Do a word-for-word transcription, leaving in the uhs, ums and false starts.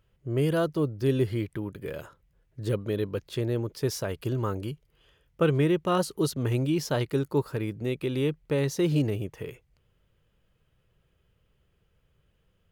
मेरा तो दिल ही टूट गया जब मेरे बच्चे ने मुझसे साइकिल मांगी पर मेरे पास उस महंगी साइकिल को खरीदने के लिए पैसे ही नहीं थे।